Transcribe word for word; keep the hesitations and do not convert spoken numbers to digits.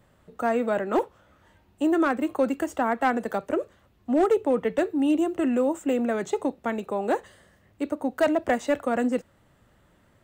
உக்காய் வரணும். இந்த மாதிரி கொதிக்க ஸ்டார்ட் ஆனதுக்கப்புறம் மூடி போட்டுட்டு மீடியம் டு லோ ஃப்ளேமில் வச்சு குக் பண்ணிக்கோங்க. இப்போ குக்கரில் ப்ரெஷர் குறைஞ்சிரு